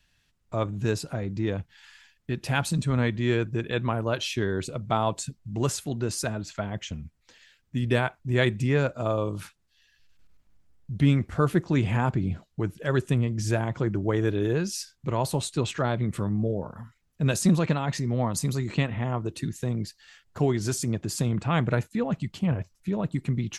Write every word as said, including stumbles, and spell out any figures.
of this idea. It taps into an idea that Ed Mylett shares about blissful dissatisfaction. The, the idea of being perfectly happy with everything exactly the way that it is, but also still striving for more. And that seems like an oxymoron. It seems like you can't have the two things coexisting at the same time, but I feel like you can. I feel like you can be